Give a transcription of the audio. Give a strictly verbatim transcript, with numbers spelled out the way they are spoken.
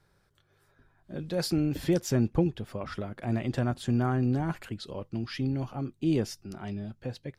Dessen vierzehn-Punkte-Vorschlag einer internationalen Nachkriegsordnung schien noch am ehesten eine Perspektive